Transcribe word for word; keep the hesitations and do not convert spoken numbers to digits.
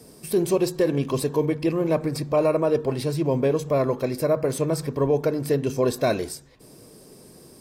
Sensores térmicos se convirtieron en la principal arma de policías y bomberos para localizar a personas que provocan incendios forestales.